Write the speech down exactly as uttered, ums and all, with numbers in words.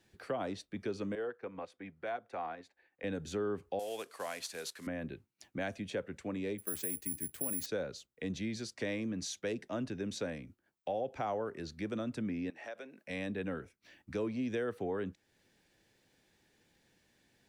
Christ, because America must be baptized and observe all that Christ has commanded. Matthew chapter twenty-eight, verse eighteen through twenty says, "And Jesus came and spake unto them, saying, All power is given unto me in heaven and in earth. Go ye therefore and